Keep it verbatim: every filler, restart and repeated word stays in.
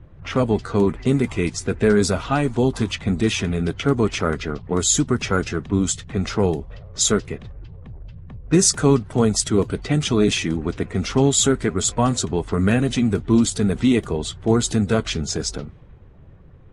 trouble code indicates that there is a high voltage condition in the turbocharger or supercharger boost control circuit. This code points to a potential issue with the control circuit responsible for managing the boost in the vehicle's forced induction system.